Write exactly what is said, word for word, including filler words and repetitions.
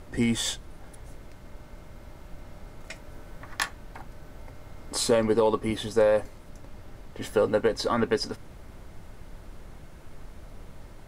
piece. Same with all the pieces there, just filling the bits on the bits of the